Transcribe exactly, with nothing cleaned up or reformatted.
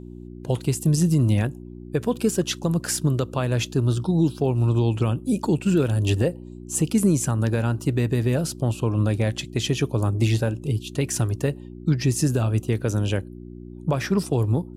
Podcast'imizi dinleyen ve podcast açıklama kısmında paylaştığımız Google formunu dolduran ilk otuz öğrencide sekiz Nisan'da Garanti B B V A sponsorluğunda gerçekleşecek olan Digital Age Tech Summit'e ücretsiz davetiye kazanacak. Başvuru formu